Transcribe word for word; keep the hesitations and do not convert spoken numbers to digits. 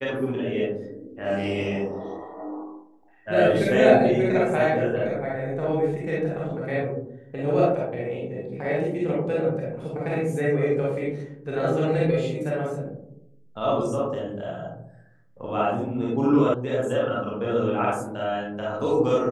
في يوم من الايام يعني. لا، آه، الفكرة شايف ايه الفكرة في حاجة الفكرة في ده؟ حاجة انت هو بيفتكر انت هتاخد مكانه. اللي هو طب يعني الحاجات دي في ايد ربنا، انت هتاخد مكانك ازاي وايه انت فين؟ ده انا اصغر منك ب عشرين سنة مثلا. اه بالظبط يعني انت، وبعدين كله ارزاق من عند ربنا. ده بالعكس، انت انت هتؤجر